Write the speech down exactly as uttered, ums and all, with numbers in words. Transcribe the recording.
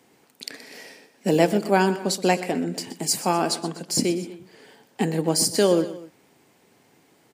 The level ground was blackened as far as one could see, and it was still